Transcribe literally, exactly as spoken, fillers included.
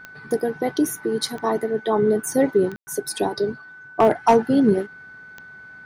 The Carpeti speech have either a dominant Serbian substratum or Albanian.